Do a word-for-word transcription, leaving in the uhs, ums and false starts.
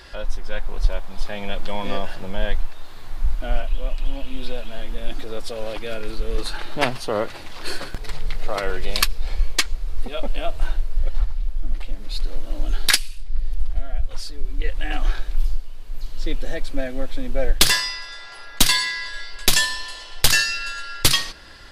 That's exactly what's happening. It's hanging up, going yeah. off in the mag. Alright, well, we won't use that mag then, because that's all I got is those. Yeah, that's alright. Try her again. Yep, yep. Oh, the camera's still rolling. Alright, let's see what we get now. See if the hex mag works any better.